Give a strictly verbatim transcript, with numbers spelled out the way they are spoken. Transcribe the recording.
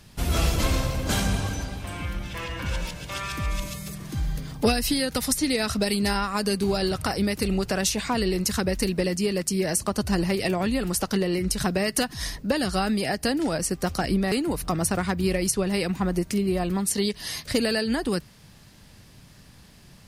وفي تفاصيل أخبارنا، عدد القائمات المترشحة للانتخابات البلدية التي أسقطتها الهيئة العليا المستقلة للانتخابات بلغ مئة وستة قائمات، وفق ما صرح به رئيس الهيئة محمد التليلي المنصري خلال الندوة